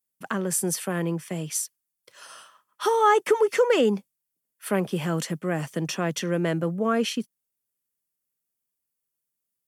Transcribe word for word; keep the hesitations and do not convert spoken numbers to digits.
Alison's frowning face. "Hi, can we come in?" Frankie held her breath and tried to remember why she